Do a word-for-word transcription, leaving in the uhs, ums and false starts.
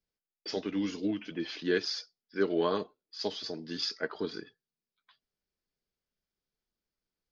soixante-douze route des Flies, zéro un, cent soixante-dix à Crozet